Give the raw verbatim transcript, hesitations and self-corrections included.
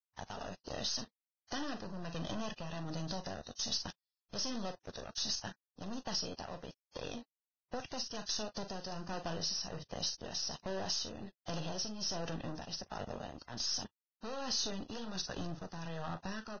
taloyhtiöissä. Tänään puhummekin energiaremontin toteutuksesta ja sen lopputuloksesta ja mitä siitä opittiin. Podcast-jakso toteutetaan kaupallisessa yhteistyössä H S Y:n eli Helsingin seudun ympäristöpalvelujen kanssa. H S Y:n ilmastoinfo tarjoaa pääkaupunkiseudun